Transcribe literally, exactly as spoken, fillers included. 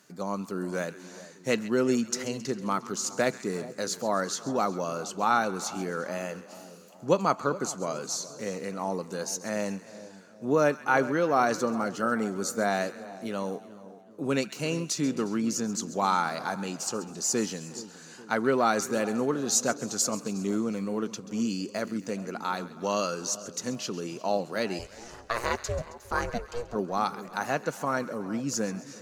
gone through that had really tainted my perspective as far as who I was, why I was here, and what my purpose was in, in all of this. And what I realized on my journey was that, you know, when it came to the reasons why I made certain decisions, I realized that in order to step into something new and in order to be everything that I was potentially already, I had to find a deeper why. I had to find a reason